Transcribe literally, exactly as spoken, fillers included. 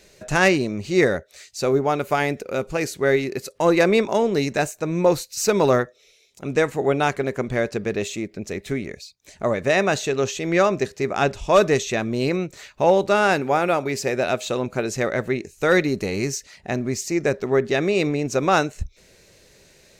time here. So we want to find a place where it's all yamim only. That's the most similar. And therefore, we're not going to compare it to Bereshit and say two years. All right. Hold on. Why don't we say that Avshalom cut his hair every thirty days? And we see that the word yamim means a month.